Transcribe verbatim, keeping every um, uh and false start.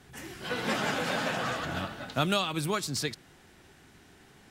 No, I'm not. I was watching six...